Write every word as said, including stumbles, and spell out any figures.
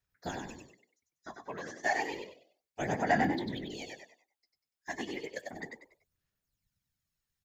காந்தி அப்பொழுது தரையில் பளபளவென்று மின்னியது. அதை எடுத்து தந்தது.